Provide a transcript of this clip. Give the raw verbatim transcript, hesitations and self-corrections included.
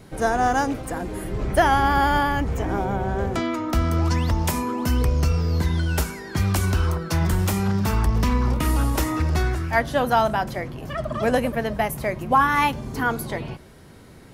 짜라란 짠, 짠, 짠. Our show's all about turkey. We're looking for the best turkey. Why Tom's Turkey?